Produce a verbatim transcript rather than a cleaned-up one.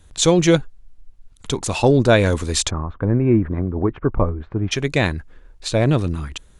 Soldier took the whole day over this task, and in the evening the witch proposed that he should again stay another night.